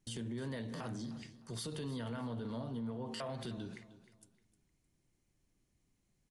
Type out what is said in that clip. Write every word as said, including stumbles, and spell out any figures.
Monsieur Lionel Tardy pour soutenir l'amendement numéro quarante-deux.